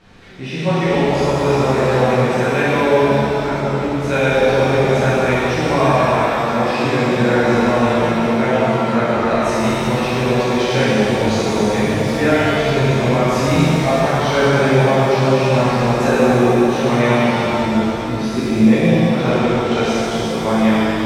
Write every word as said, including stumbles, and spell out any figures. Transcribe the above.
Jeśli chodzi o osoby z zaburzeniami rdzennego, wkrótce w Centrum czuwa na możliwym realizowaniu programu rehabilitacji i właściwym rozmieszczeniu osób z opieką, zbieraniu informacji, a także podejmowanie czynności mających na celu utrzymania dyscypliny, chociażby poprzez przygotowanie